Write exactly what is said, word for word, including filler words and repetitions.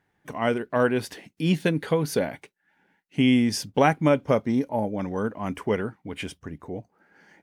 artist Ethan Kosak. He's Black Mud Puppy, all one word, on Twitter, which is pretty cool.